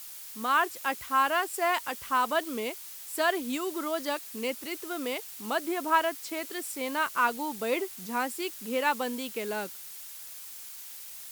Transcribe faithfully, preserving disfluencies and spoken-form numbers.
मार्च अठारह सए अठाबन मे sir Hugh रोजक नेतृत्वमे मध्य भारत क्षेत्र सेना आगू बढ़ि झांसीक घेराबन्दी कयलक।